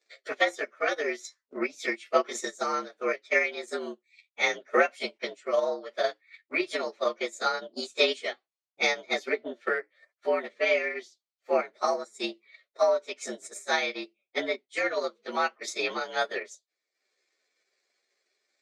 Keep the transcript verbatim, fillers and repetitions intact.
Professor Carruthers' research focuses on authoritarianism and corruption control with a regional focus on East Asia, and has written for Foreign Affairs, Foreign Policy, Politics and Society, and the Journal of Democracy, among others.